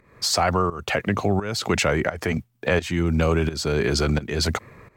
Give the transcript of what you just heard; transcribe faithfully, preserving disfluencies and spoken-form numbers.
cyber or technical risk, which I, I think, as you noted, is a is an is a